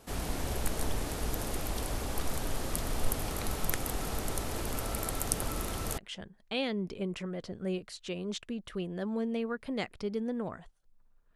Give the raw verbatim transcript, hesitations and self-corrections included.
and intermittently exchanged between them when they were connected in the north.